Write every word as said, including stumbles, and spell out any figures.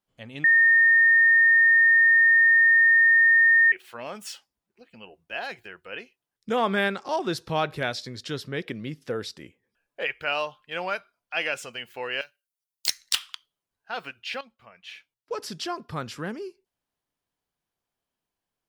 And in Hey, Franz, looking a little bag there, buddy. No, man, all this podcasting's just making me thirsty. Hey, pal, you know what? I got something for you. Have a junk punch. What's a junk punch, Remy?